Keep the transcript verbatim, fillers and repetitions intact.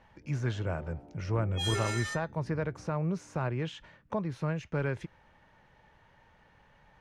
exagerada. Joana Bordalo-Issá considera que são necessárias condições para